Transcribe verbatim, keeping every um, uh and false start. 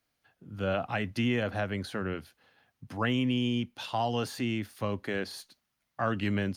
the idea of having sort of brainy, policy-focused arguments